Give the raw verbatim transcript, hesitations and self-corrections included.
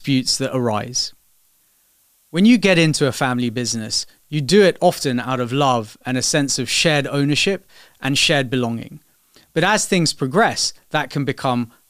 disputes that arise. When you get into a family business, you do it often out of love and a sense of shared ownership and shared belonging. But as things progress, that can become